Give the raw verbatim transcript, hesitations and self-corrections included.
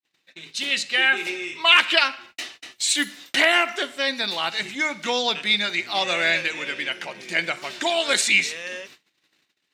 Cheers, Gav. Maka, superb defending, lad. If your goal had been at the other end, it would have been a contender for goal this season.